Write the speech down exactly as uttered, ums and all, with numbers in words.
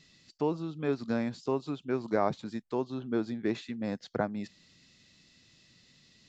todos os meus ganhos, todos os meus gastos e todos os meus investimentos para mim